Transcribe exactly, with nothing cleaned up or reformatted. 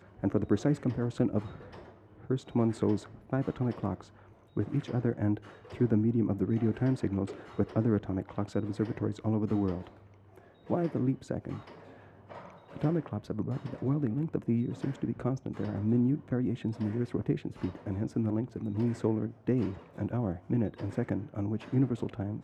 And for the precise comparison of Hurst-Monceau's five atomic clocks with each other and through the medium of the radio time signals with other atomic clocks at observatories all over the world. Why the leap second? Atomic clocks have reported that while the length of the year seems to be constant, there are minute variations in the Earth's rotation speed, and hence in the lengths of the mean solar day and hour, minute, and second, on which universal time